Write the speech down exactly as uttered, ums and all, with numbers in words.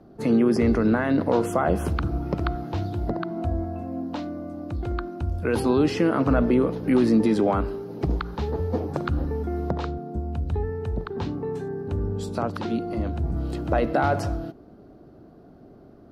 You can use Android nine or five. Resolution, I'm gonna be using this one. Start V M. Like that,